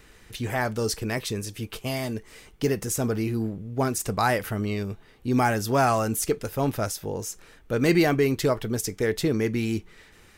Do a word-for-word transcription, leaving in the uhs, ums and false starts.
If you have those connections, if you can get it to somebody who wants to buy it from you, you might as well and skip the film festivals. But maybe I'm being too optimistic there too. Maybe